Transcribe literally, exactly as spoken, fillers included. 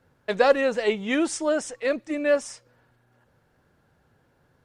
And that is a useless emptiness